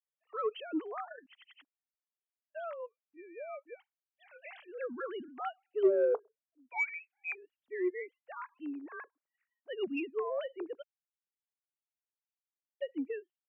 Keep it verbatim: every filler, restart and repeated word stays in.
fruit and large. So, yeah, yeah. These are really muscular. Very, very stocky, not like a weasel. I think it's, I think it's